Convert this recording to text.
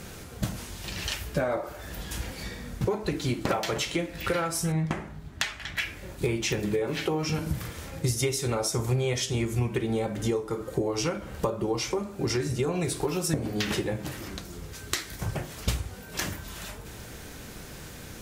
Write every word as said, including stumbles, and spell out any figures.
Так, вот такие тапочки красные, эйч энд эм тоже. Здесь у нас внешняя и внутренняя обделка кожи, подошва уже сделана из кожезаменителя.